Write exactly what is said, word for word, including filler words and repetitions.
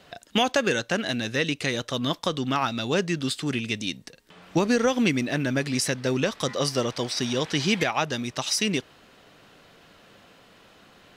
معتبرة أن ذلك يتناقض مع مواد الدستور الجديد. وبالرغم من أن مجلس الدولة قد أصدر توصياته بعدم تحصين